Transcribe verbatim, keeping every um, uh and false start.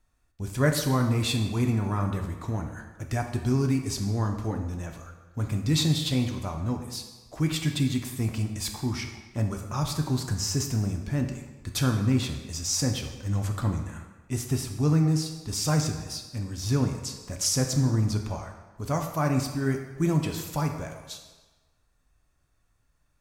With threats to our nation waiting around every corner, adaptability is more important than ever. When conditions change without notice, quick strategic thinking is crucial. And with obstacles consistently impending, determination is essential in overcoming them. It's this willingness, decisiveness, and resilience that sets Marines apart. With our fighting spirit, we don't just fight battles.